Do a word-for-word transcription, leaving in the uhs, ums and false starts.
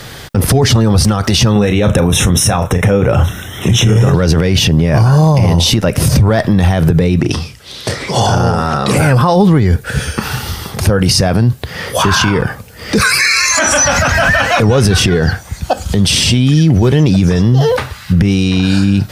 unfortunately almost knocked this young lady up that was from South Dakota. And she lived on a reservation, yeah. Oh. And she like threatened to have the baby. Oh, um, damn. How old were you? thirty-seven wow. this year. It was this year. And she wouldn't even be